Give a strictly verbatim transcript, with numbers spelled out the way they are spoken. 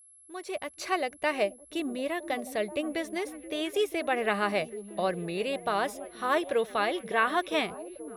मुझे अच्छा लगता है कि मेरा कन्सल्टिंग बिज़नेस तेज़ी से बढ़ रहा है और मेरे पास हाई प्रोफ़ाइल ग्राहक हैं।